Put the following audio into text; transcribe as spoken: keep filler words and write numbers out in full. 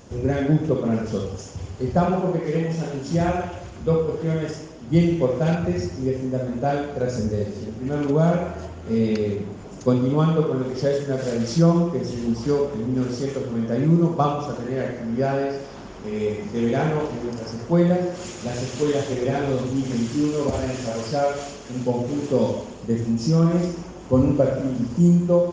un gran gusto para nosotros. Estamos porque queremos anunciar dos cuestiones bien importantes y de fundamental trascendencia. En primer lugar, eh, continuando con lo que ya es una tradición que se inició en mil novecientos noventa y uno, vamos a tener actividades eh, de verano en nuestras escuelas. Las escuelas de verano dos mil veintiuno van a desarrollar un conjunto de funciones con un perfil distinto.